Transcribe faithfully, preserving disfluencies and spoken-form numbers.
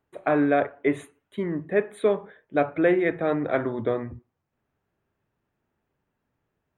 al la estinteco la plej etan aludon.